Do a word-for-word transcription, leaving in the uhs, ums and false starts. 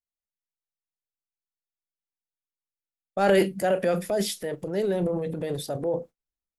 Para, cara, pior que faz tempo, nem lembro muito bem do sabor.